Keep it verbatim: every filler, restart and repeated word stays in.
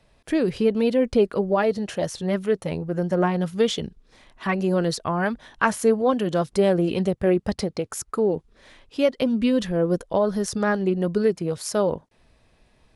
True, he had made her take a wide interest in everything within the line of vision, hanging on his arm as they wandered off daily in their peripatetic school. He had imbued her with all his manly nobility of soul.